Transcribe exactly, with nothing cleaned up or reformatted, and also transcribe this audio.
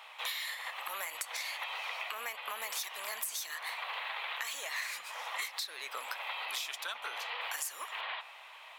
Moment. Moment, Moment, ich hab ihn ganz sicher. Ah, hier. Entschuldigung. Nicht gestempelt. Ach so?